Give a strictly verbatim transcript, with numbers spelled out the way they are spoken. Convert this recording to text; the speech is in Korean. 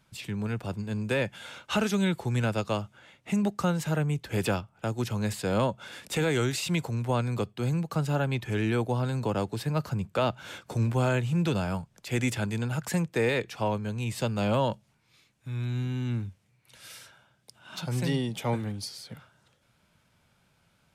질문을 받았는데 하루 종일 고민하다가 행복한 사람이 되자라고 정했어요. 제가 열심히 공부하는 것도 행복한 사람이 되려고 하는 거라고 생각하니까 공부할 힘도 나요. 제디 잔디는 학생 때 좌우명이 있었나요? 음... 잔디 학생... 좌우명 있었어요.